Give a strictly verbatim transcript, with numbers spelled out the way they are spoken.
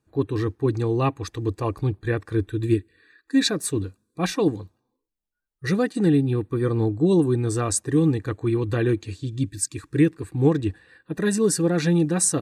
Кот уже поднял лапу, чтобы толкнуть приоткрытую дверь. «Кыш отсюда! Пошел вон!» Животина лениво повернул голову, и на заостренной, как у его далеких египетских предков, морде отразилось выражение досады.